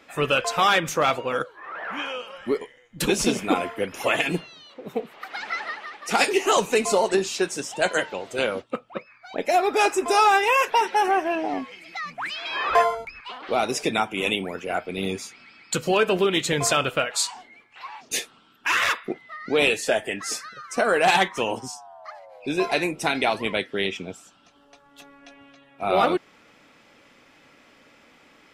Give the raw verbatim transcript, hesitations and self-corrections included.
for the time traveler. This is not a good plan. Time Gal thinks all this shit's hysterical, too. Like, I'm about to die! Wow, this could not be any more Japanese. Deploy the Looney Tunes sound effects. Wait a second. Pterodactyls. Is it? I think Time Gal's made by creationists. Uh, Why would